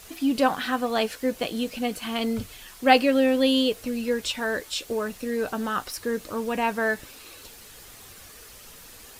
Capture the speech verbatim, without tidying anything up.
If you don't have a life group that you can attend regularly through your church or through a MOPS group or whatever,